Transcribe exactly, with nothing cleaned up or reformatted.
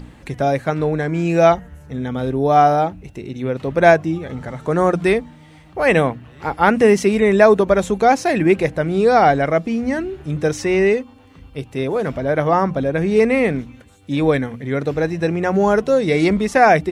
que estaba dejando una amiga en la madrugada, este Heriberto Prati, en Carrasco Norte. Bueno, a- antes de seguir en el auto para su casa, él ve que a esta amiga la rapiñan, intercede, este, bueno, palabras van, palabras vienen, y bueno, Heriberto Prati termina muerto, y ahí empieza este